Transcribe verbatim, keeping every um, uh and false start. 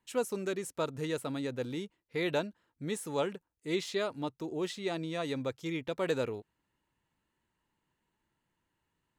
ವಿಶ್ವಸುಂದರಿ ಸ್ಪರ್ಧೆಯ ಸಮಯದಲ್ಲಿ, Hayden miss world, Asia ಮತ್ತು ಓಷಿಯಾನಿಯಾ ಎಂಬ ಕಿರೀಟ ಪಡೆದರು.